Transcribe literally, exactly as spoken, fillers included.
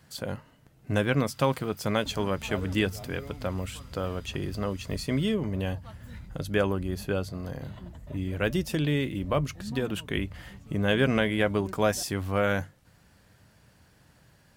Наверное, сталкиваться начал вообще в детстве, потому что вообще из научной семьи у меня с биологией связаны и родители, и бабушка с дедушкой. И, наверное, я был в классе в